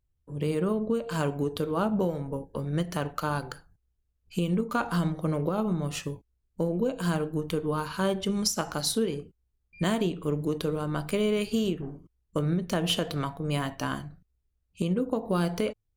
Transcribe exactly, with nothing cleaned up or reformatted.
oreere ogwe aha ruguuto rwa bombo omu mitaru kaaga. Hinduka aha mukono gwa bumosho ogwe aha ruguuto rwa Haji Musa Kasure nari oruguuto rwa Makerere Hiiru omu mitaru bishatu makumi ataano. Hinduka okwate